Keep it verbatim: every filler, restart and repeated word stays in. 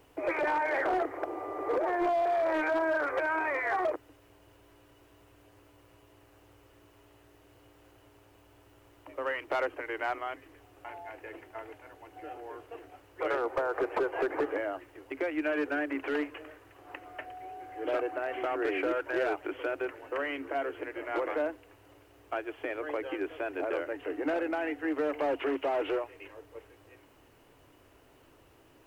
Lorraine Patterson, eighty-nine line. Contact Chicago Center, one two four. Center, American ten sixty. Yeah. You got United ninety-three? United ninety-three. South of Chardonnay yeah. has descended. Lorraine Patterson, eighty-nine line. What's that? I just saying, it looked like he descended I there. I don't think so. United ninety-three, verify three five zero.